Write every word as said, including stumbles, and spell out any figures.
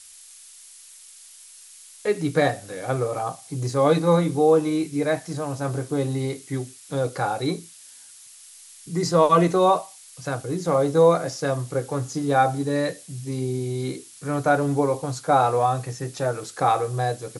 E dipende. Allora, di solito i voli diretti sono sempre quelli più eh, cari. Di solito, sempre di solito, è sempre consigliabile di prenotare un volo con scalo, anche se c'è lo scalo in mezzo che